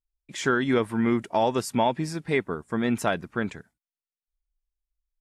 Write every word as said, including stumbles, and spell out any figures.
Make sure you have removed all the small pieces of paper from inside the printer.